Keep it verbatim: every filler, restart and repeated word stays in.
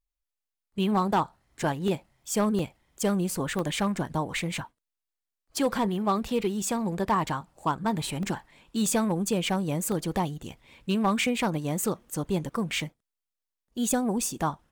冥王道：转业消孽，将你所受的伤转到我身上。就看冥王贴着异香龙的大掌缓慢地旋转，异香龙见伤颜色就淡一点，冥王身上的颜色则变得更深。异香龙喜道：